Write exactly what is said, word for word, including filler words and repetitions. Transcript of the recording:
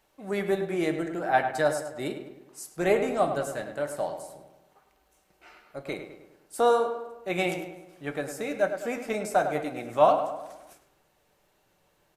we will be able to adjust the spreading of the centers also. Okay. So, again you can see that three things are getting involved.